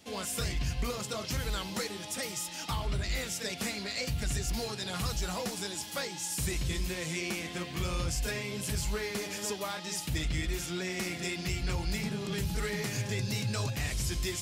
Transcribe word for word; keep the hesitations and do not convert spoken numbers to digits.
One say, blood start dripping, I'm ready to taste. All of the ants they came and ate, cause it's more than a hundred holes in his face. Sick in the head, the blood stains is red. So I disfigured his leg. They need no needle and thread, they need no accidents.